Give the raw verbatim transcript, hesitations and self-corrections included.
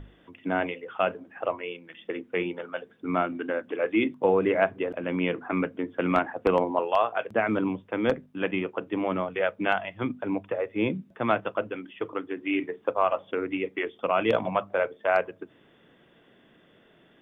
امتناني لخادم الحرمين الشريفين الملك سلمان بن عبد العزيز وولي عهده الأمير محمد بن سلمان حفظهم الله على الدعم المستمر الذي يقدمونه لأبنائهم المبتعثين، كما تقدم بالشكر الجزيل للسفارة السعودية في أستراليا ممثلة بسعادة